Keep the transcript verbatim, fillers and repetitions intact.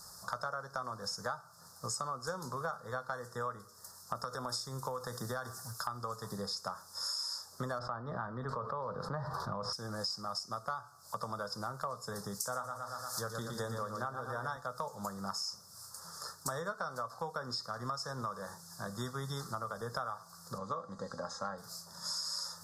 語られたのですが、その全部が描かれており、とても信仰的であり感動的でした。皆さんに見ることをですねお勧めします。またお友達なんかを連れて行ったら良き伝道になるのではないかと思います。まあ、映画館が福岡にしかありませんので ディーブイディー などが出たらどうぞ見てください。